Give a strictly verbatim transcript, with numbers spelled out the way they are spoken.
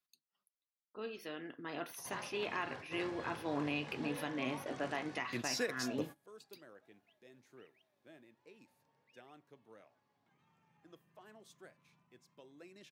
Gwyddwn mai wrth syllu ar ryw afonig neu fynydd y byddai'n dechrau canu. The first American, Ben True. Then in eighth, Don Cabral. In the final stretch, it's Bellanish